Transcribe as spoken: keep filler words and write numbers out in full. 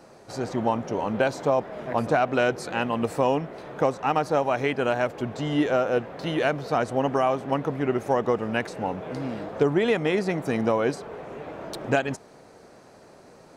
As you want to, on desktop, Excellent. on tablets, and on the phone. Because I myself, I hate that I have to de, uh, de-emphasize one browser, one computer before I go to the next one. Mm. The really amazing thing, though, is that in